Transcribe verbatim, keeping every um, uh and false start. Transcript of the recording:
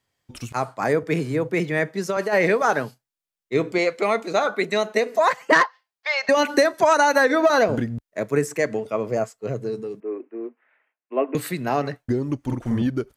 Outros... Rapaz, eu perdi, eu perdi um episódio aí, viu, Barão? Eu perdi um episódio, eu perdi uma temporada. Perdi uma temporada aí, viu, Barão? Brigando. É por isso que é bom, acaba ver as coisas do, do, do, do... logo do final, né? Brigando por comida.